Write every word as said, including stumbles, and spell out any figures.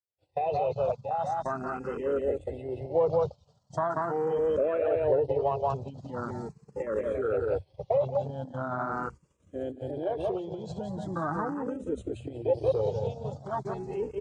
has a gas burner under here that can use wood, charcoal, oil, whatever you want to heat your area. And, uh, and, and actually, these things are, how old is this machine? This machine was built in